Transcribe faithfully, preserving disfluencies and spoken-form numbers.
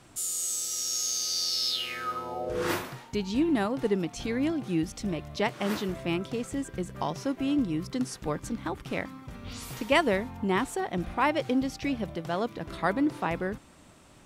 Did you know that a material used to make jet engine fan cases is also being used in sports and healthcare? Together, NASA and private industry have developed a carbon fiber